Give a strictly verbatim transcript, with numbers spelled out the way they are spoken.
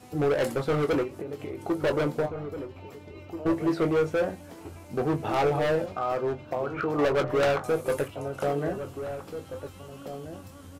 মোৰ এক বছৰ হৈ গ'ল এতিয়ালৈকে একো প্ৰব্লেম পোৱা নাই স্মুথলি চলি আছে বহুত ভাল হয় আৰু পাৱাৰফুল লগত দিয়া আছে প্ৰটেকশ্যনৰ কাৰণে